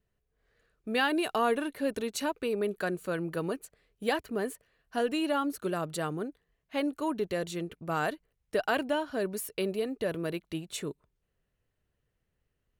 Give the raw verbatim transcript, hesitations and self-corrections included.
میانہِ آرڈرُٕ خٲطرٕ چھا پیمیٚنٹ کنفٔرم گٔمٕژ یتھ مَنٛز ہلدیٖرامز گۄلاب جامُن ہٮ۪نٛکو ڈِٹٔرجنٛٹ بار تہٕ ارداہ ہربس اِنٛڈین ٹٔرمٔرک ٹی چھ؟